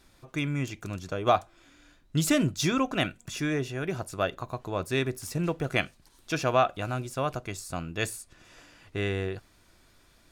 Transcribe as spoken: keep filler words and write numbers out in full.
バックインミュージックの時代はにせんじゅうろくねん集英社より発売。価格は税別せんろっぴゃくえん。著者は柳沢武さんです。えー